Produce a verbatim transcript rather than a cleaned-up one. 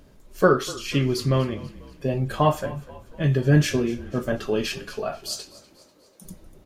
First she was moaning, then coughing, and eventually her ventilation collapsed.